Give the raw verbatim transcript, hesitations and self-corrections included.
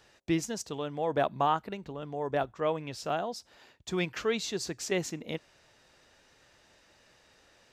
business, to learn more about marketing, to learn more about growing your sales, to increase your success in